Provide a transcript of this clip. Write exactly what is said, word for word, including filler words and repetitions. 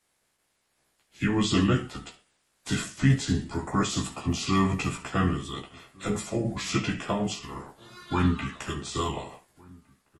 He was elected, defeating Progressive Conservative candidate and former City Councillor Wendy Kinsella.